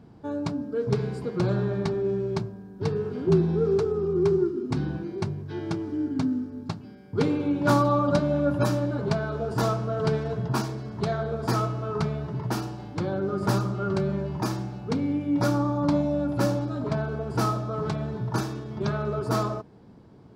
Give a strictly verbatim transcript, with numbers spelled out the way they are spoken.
Baby, it's the play. We all live in a yellow submarine, yellow submarine, yellow submarine. We all live in a yellow submarine, yellow submarine.